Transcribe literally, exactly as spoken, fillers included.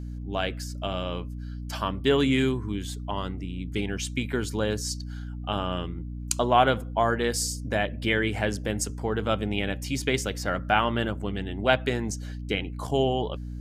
likes of Tom Bilyeu, who's on the Vayner speakers list. Um, a lot of artists that Gary has been supportive of in the N F T space, like Sarah Bauman of Women in Weapons, Danny Cole of